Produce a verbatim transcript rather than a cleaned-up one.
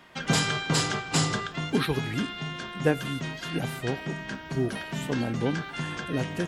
Aujourd'hui, David Lafort pour son album La tête